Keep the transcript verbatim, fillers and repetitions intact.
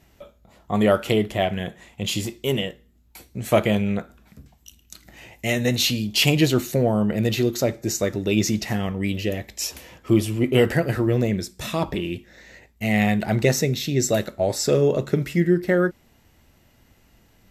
on the arcade cabinet, and she's in it, and fucking, and then she changes her form, and then she looks like this like lazy town reject who's re- apparently her real name is Poppy, and I'm guessing she is like also a computer character.